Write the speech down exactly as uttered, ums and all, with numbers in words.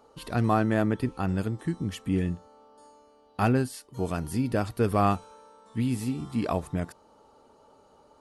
nicht einmal mehr mit den anderen Küken spielen. Alles, woran sie dachte, war, wie sie die Aufmerksamkeit